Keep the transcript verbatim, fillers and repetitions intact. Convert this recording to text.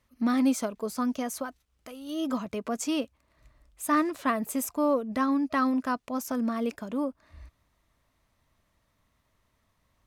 मानिसहरूको सङ्ख्या स्वात्तै घटेपछि San Francisco डाउनटाउनका पसल मालिकहरू